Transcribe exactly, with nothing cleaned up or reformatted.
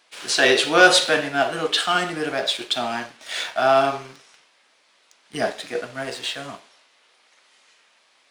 To say it's worth spending that little tiny bit of extra time, um, yeah, to get them razor sharp.